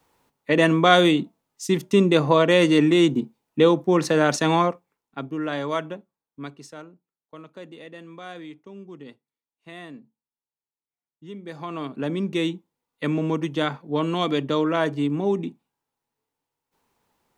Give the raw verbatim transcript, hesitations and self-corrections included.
eɗen mbawi siftinde hooreje leydi Léopold Sédar Senghor, Abdoulaye Wade, Macky Sall, kono kadi eɗen mbawi tongude hen yimɓe hono Lamine Gueye e Mamadou Dia wonnoɓe dawlaji mawɗi